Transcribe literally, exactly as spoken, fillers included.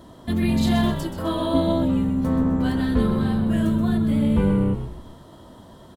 I'd reach out to call you, but I know I will one day.